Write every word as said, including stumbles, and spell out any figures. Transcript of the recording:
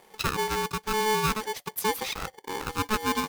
spezifische